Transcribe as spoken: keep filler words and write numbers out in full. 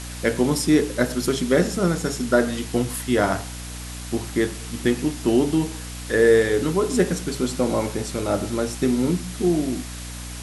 É como se as pessoas tivessem essa necessidade de confiar, porque o tempo todo, é, não vou dizer que as pessoas estão mal intencionadas, mas tem muito.